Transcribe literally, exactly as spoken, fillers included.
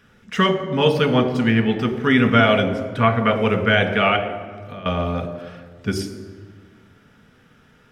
Trump mostly wants to be able to preen about and talk about what a bad guy uh, this